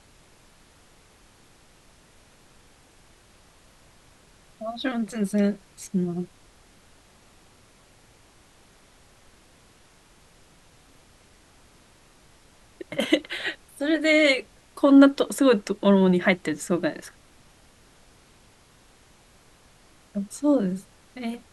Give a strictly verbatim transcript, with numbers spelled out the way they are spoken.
私は全然、その、それで、こんなと、すごいところに入っててすごくないですか？そうです。え、